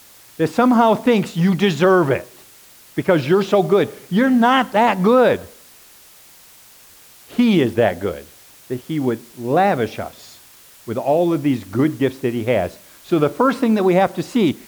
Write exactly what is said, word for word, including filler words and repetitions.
that somehow thinks you deserve it because you're so good. You're not that good. He is that good, that he would lavish us with all of these good gifts that he has. So the first thing that we have to see